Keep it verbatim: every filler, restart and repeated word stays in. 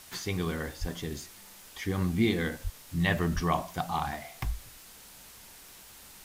singular, such as triumvir, never drop the I.